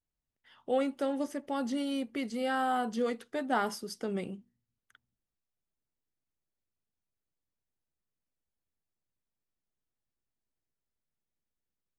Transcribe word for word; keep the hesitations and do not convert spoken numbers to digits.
Ou então você pode pedir a de oito pedaços também.